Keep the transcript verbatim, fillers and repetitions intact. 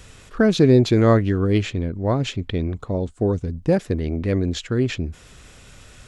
The President's inauguration at Washington called forth a deafening demonstration.